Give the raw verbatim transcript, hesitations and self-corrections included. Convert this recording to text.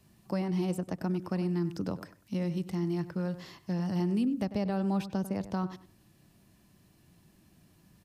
olyan helyzetek, amikor én nem tudok hitel nélkül lenni, de például most azért a